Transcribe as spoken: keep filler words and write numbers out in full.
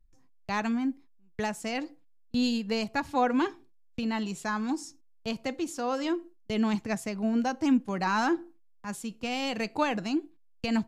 Carmen, un placer. Y de esta forma finalizamos este episodio de nuestra segunda temporada. Así que recuerden que nos